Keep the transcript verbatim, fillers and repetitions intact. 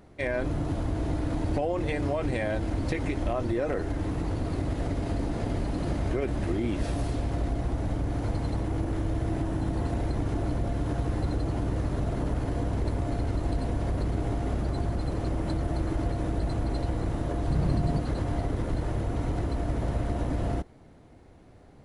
And phone in one hand, ticket on the other. Good grief.